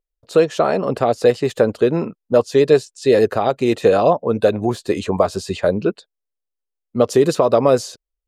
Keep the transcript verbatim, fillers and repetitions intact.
Fahrzeugschein und tatsächlich stand drin Mercedes C L K G T R und dann wusste ich, um was es sich handelt. Mercedes war damals